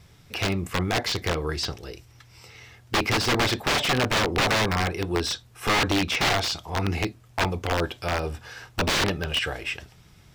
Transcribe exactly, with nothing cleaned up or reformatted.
came from Mexico recently, because there was a question about whether or not it was four D chess on the on the part of the Biden administration.